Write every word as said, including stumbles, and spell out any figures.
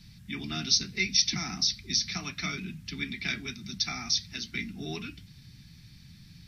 You will notice that each task is colour-coded to indicate whether the task has been ordered,